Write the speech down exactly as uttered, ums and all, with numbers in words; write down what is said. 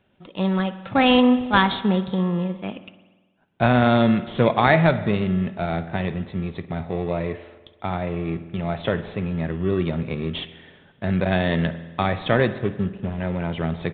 in like playing slash making music? Um, so I have been uh, kind of into music my whole life. I, you know, I started singing at a really young age, and then I started taking piano when I was around six